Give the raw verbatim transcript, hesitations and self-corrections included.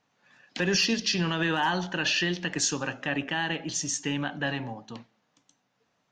Per riuscirci non aveva altra scelta che sovraccaricare il sistema da remoto.